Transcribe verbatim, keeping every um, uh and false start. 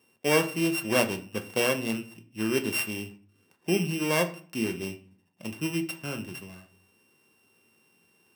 Orpheus wedded the fair nymph Eurydice, whom he loved dearly, and who returned his love.